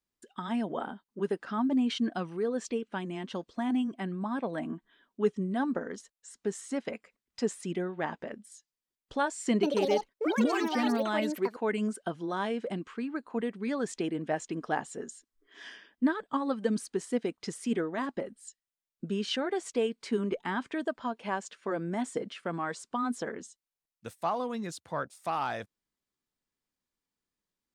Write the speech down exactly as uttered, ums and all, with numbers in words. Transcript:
Iowa with a combination of real estate financial planning and modeling with numbers specific to Cedar Rapids. Plus syndicated, more generalized recordings of live and pre-recorded real estate investing classes. Not all of them specific to Cedar Rapids. Be sure to stay tuned after the podcast for a message from our sponsors. The following is part five